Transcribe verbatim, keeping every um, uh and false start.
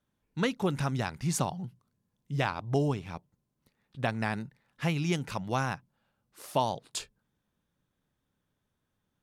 ไม่ควรทำอย่างที่สองอย่าโบยครับดังนั้นให้เลี่ยงคำว่า fault